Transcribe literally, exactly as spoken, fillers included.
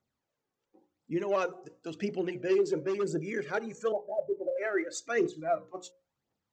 You know what? Those people need billions and billions of years. How do you fill up that big of an area of space without a bunch?